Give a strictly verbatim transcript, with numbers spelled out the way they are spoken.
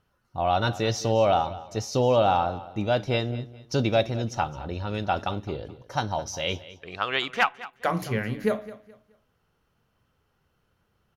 好啦，那直接说了啦，直接说了啦，礼拜天这礼拜天的场啊，领航员打钢铁人，看好谁？领航员一票，钢铁人一票。